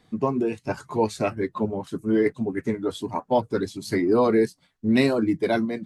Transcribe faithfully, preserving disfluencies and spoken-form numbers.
un montón de estas cosas de cómo se es como que tienen los, sus apóstoles, sus seguidores. Neo literalmente